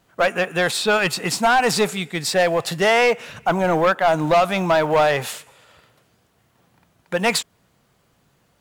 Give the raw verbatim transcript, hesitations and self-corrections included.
Right? They're, they're so, it's, it's not as if you could say, well, today I'm going to work on loving my wife, but next